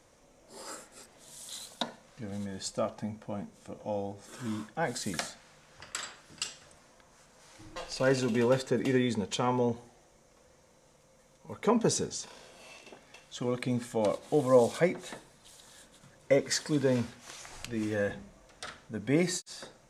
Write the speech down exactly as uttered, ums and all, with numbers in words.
giving me the starting point for all three axes. Sides will be lifted either using a trammel or compasses. So we're looking for overall height, excluding the, uh, the base,